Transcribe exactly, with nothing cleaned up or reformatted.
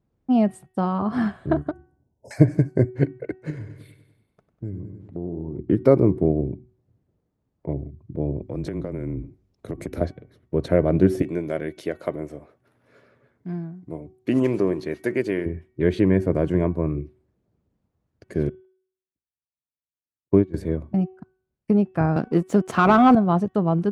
이에요 진짜. 음. 음 뭐 일단은 뭐 어 뭐 언젠가는 그렇게 다시 뭐 잘 만들 수 있는 날을 기약하면서 음. 뭐 B 님도 인제 뜨개질 열심히 해서 나중에 한번 그 보여주세요. 그니까. 그니까요. 이 저 자랑하는 맛에 또 만든